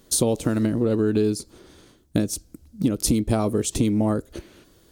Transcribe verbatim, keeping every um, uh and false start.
Soul Tournament or whatever it is, and it's, you know, Team Pal versus Team Mark.